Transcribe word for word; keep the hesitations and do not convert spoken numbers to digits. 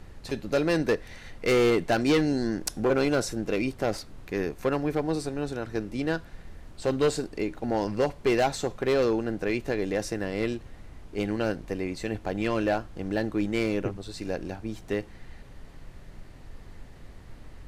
Sí, totalmente. Eh, también, bueno, hay unas entrevistas que fueron muy famosas, al menos en Argentina. Son dos, eh, como dos pedazos, creo, de una entrevista que le hacen a él en una televisión española, en blanco y negro. No sé si la, las viste.